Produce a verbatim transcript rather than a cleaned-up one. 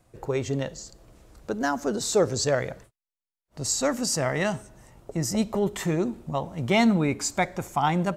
equation is. But now for the surface area. The surface area is equal to, well, again, we expect to find the